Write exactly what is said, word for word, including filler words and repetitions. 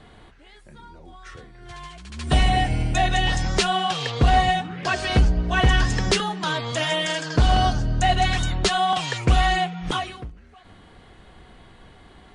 and no traitors. Baby, no way. Watch me while I do my thing. Oh, baby, no way. Are you